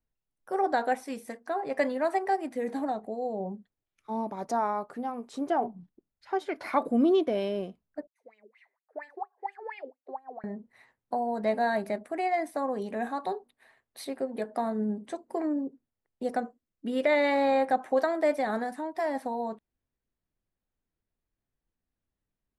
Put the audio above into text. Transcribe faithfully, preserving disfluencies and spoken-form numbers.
끌어나갈 수 있을까? 약간 이런 생각이 들더라고. 아, 맞아. 그냥 진짜 음. 사실 다 고민이 돼. 음, 어, 내가 이제 프리랜서로 일을 하던 지금 약간 조금 약간 미래가 보장되지 않은 상태에서